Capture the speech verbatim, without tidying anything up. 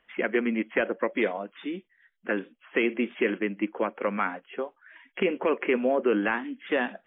Sì, abbiamo iniziato proprio oggi, dal sedici al ventiquattro maggio, che in qualche modo lancia